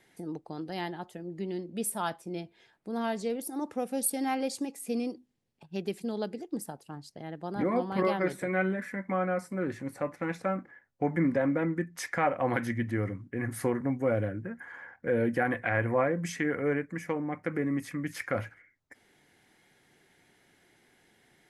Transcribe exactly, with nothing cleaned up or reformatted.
bu konuda. Yani atıyorum günün bir saatini buna harcayabilirsin ama profesyonelleşmek senin hedefin olabilir mi satrançta? Yani bana Yok, normal gelmedi. profesyonelleşmek manasında değil. Şimdi satrançtan hobimden ben bir çıkar amacı gidiyorum. Benim sorunum bu herhalde. Ee, yani Erva'ya bir şeyi öğretmiş olmak da benim için bir çıkar.